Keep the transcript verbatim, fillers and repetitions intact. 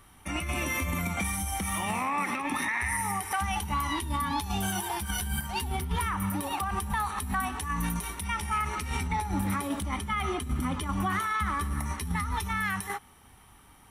โอ้นมแข็งต้อยกันอย่างนี้ยืนหลับอยู่บนโต๊ะต้อยกันรางวัลที่หนึ่งใครจะได้ใครจะว่าน้องหน้า